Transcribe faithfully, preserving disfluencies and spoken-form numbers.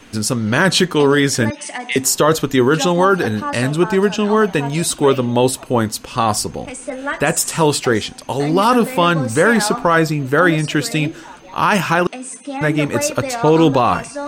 some magical reason it starts with the original word and it ends with the original word, then you score the most points possible. That's Telestrations. A lot of fun, very surprising, very interesting. I highly recommend that game. It's a total buy.